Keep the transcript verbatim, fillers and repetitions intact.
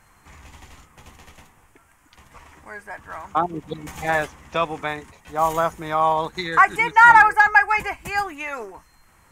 Where's that drone? I'm getting past double bank. Y'all left me all here. I did not. I was on my way to heal you.